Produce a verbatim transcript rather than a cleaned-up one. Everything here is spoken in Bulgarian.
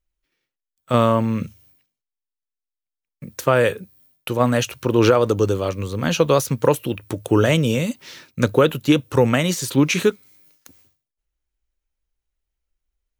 Ам, това е това нещо продължава да бъде важно за мен, защото аз съм просто от поколение, на което тия промени се случиха